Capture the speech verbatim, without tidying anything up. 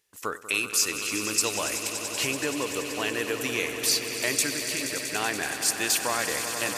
For apes and humans alike, Kingdom of the Planet of the Apes. Enter the kingdom in IMAX this Friday and